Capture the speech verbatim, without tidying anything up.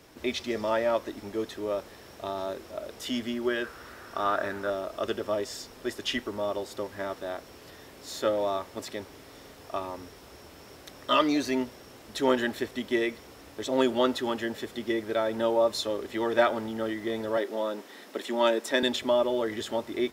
H D M I out that you can go to a, a, a T V with, uh, and uh, other device, at least the cheaper models, don't have that. So uh, once again, um, I'm using two hundred fifty gig. There's only one two hundred fifty gig that I know of, so if you order that one, you know you're getting the right one. But if you want a ten inch model, or you just want the eight